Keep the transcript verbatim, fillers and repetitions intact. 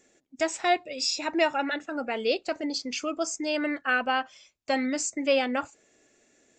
Deshalb, ich habe mir auch am Anfang überlegt, ob wir nicht einen Schulbus nehmen, aber dann müssten wir ja noch